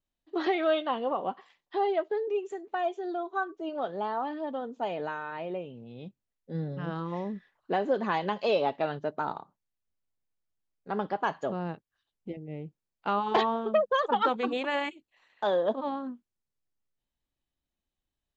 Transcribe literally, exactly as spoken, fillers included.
ไม่ไม่นางก็บอกว่าเธออย่าเพิ่งทิ้งฉันไปฉันรู้ความจริงหมดแล้วว่าเธอโดนใส่ร้ายอะไรอย่างนี้อืมเอาแล้วสุดท้ายนางเอกอะกำลังจะตอบแล้วมันก็ตัดจบว่ายังไงอ๋อตัดจบอย่างนี้เลยเอโอ้อ